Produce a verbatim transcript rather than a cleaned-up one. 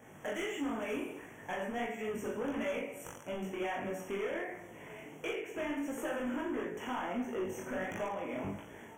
Additionally, as nitrogen sublimates into the atmosphere, it expands to seven hundred times its current volume.